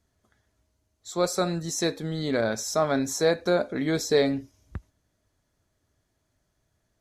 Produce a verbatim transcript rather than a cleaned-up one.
soixante-dix-sept mille cent vingt-sept Lieusaint